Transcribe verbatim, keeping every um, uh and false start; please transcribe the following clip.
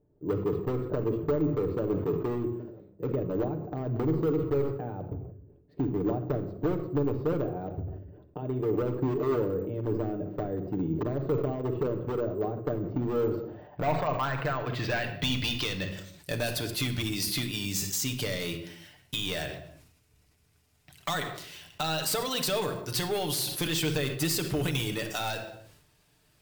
Local sports coverage twenty-four seven for free. Again, the Locked On Minnesota Sports app, excuse me, Locked On Sports Minnesota app on either Roku or Amazon Fire T V. You can also follow the show on Twitter at Locked On T-Wolves, and also on my account, which is at B Beacon, and that's with two B's, two E's, C K E N. All right, uh, Summer League's over. The Timberwolves finished with a disappointing uh,